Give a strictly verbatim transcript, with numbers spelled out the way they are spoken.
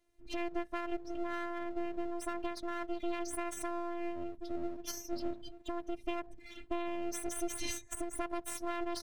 Je devais planer de nos engagements des réalisations qui ont été faites. Ça va de soi, là,